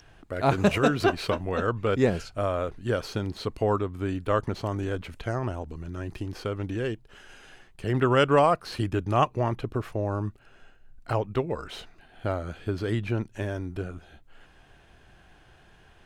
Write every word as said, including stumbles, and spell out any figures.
back in Jersey somewhere. But yes, uh, yes, in support of the Darkness on the Edge of Town album in nineteen seventy-eight. Came to Red Rocks. He did not want to perform outdoors. Uh, his agent and uh,